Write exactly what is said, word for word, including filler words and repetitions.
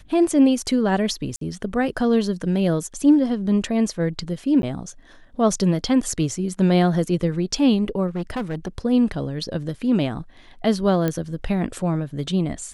Hence, in these two latter species, the bright colors of the males seem to have been transferred to the females, whilst in the tenth species the male has either retained or recovered the plain colors of the female, as well as of the parent form of the genus.